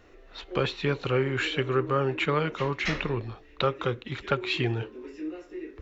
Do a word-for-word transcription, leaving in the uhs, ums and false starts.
спасти отравившегося грибами человека очень трудно так как их токсины